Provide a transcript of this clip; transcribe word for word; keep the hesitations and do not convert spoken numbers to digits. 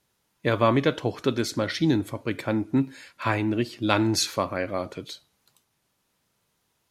Er war mit der Tochter des Maschinenfabrikanten Heinrich Lanz verheiratet.